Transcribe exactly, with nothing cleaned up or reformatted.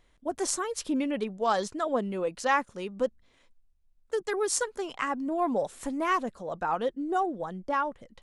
What the science community was, no one knew exactly, but that there was something abnormal, fanatical about it, no one doubted.